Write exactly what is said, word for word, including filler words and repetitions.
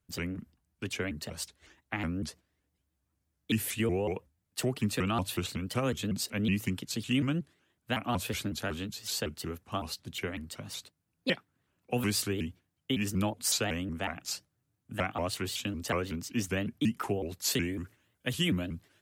the Turing test. And if you're talking to an artificial intelligence and you think it's a human, that artificial intelligence is said to have passed the Turing test. Yeah. Obviously, it is not saying that that artificial intelligence is then equal to a human.